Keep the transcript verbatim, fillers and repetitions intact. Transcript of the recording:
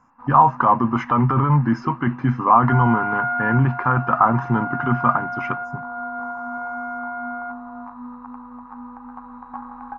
Die Aufgabe bestand darin, die subjektiv wahrgenommene Ähnlichkeit der einzelnen Begriffe einzuschätzen.